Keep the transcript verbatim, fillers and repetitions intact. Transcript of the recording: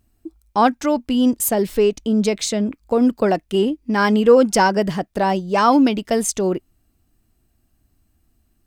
atropine sulphate injection ಕೊಂಡ್ಕೊಳಕ್ಕೆ ನಾನಿರೋ ಜಾಗದ್ ಹತ್ರ ಯಾವ್ ಮೆಡಿಕಲ್ ಸ್ಟೋರ್